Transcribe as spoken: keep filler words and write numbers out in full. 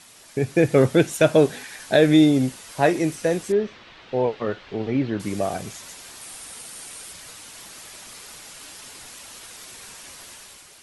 So, I mean, heightened senses or laser beam eyes.